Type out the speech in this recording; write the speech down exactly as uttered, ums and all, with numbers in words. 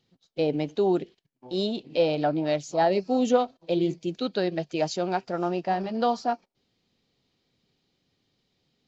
eh, METUR y eh, la Universidad de Cuyo, el Instituto de Investigación Gastronómica de Mendoza,